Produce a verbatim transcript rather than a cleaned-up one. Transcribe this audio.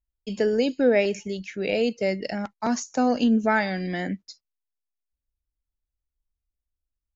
He deliberately created a hostile environment.